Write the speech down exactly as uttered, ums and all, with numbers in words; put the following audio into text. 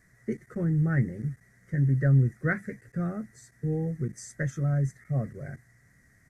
Bitcoin mining can be done with graphic cards or with specialized hardware.